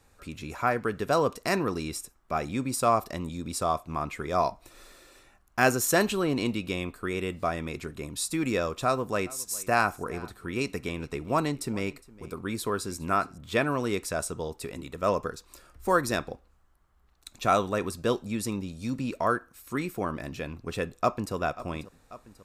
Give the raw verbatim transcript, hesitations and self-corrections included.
R P G hybrid developed and released by Ubisoft and Ubisoft Montreal. As essentially an indie game created by a major game studio, Child of Light's staff were able to create the game that they wanted to make with the resources not generally accessible to indie developers. For example, Child of Light was built using the UbiArt Freeform engine, which had up until that point